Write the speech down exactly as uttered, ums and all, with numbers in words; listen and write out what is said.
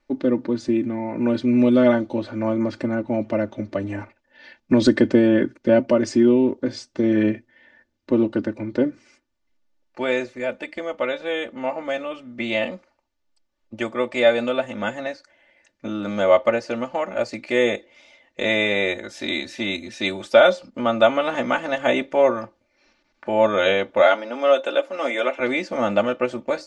pero pues sí, no, no es, no es la gran cosa, no es más que nada como para acompañar. No sé qué te, te ha parecido, este, pues lo que te conté. Pues fíjate que me parece más o menos bien. Yo creo que ya viendo las imágenes l- me va a parecer mejor. Así que eh, si, si, si gustas, mandame las imágenes ahí por, por, eh, por a mi número de teléfono y yo las reviso, mandame el presupuesto.